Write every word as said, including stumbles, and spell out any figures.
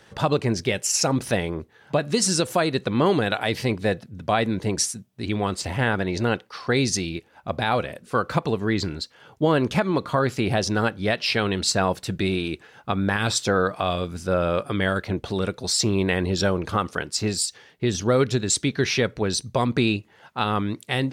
Republicans get something. But this is a fight at the moment, I think, that Biden thinks that he wants to have, and he's not crazy about it for a couple of reasons. One, Kevin McCarthy has not yet shown himself to be a master of the American political scene and his own conference. His his road to the speakership was bumpy. Um, and